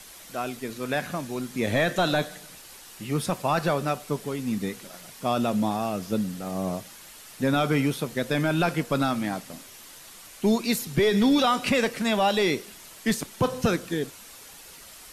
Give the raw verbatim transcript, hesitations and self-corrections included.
डाल के जुलेखा बोलती है तलक यूसुफ आ जाओ ना, अब तो कोई नहीं देख रहा। काला माअज़ल्लाह, जनाब यूसुफ कहते हैं मैं अल्लाह की पनाह में आता हूं, तू इस बेनूर आंखें रखने वाले इस पत्थर के